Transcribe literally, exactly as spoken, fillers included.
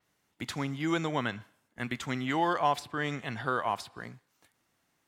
between you and the woman, and between your offspring and her offspring.